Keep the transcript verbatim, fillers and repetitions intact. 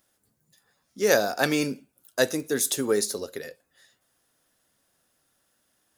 Yeah, I mean, I think there's two ways to look at it.